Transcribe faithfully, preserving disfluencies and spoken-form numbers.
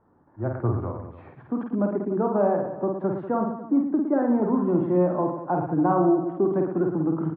Jak to zrobić? Sztuczki marketingowe podczas świąt niespecjalnie różnią się od arsenału sztuczek, które są wykorzystywane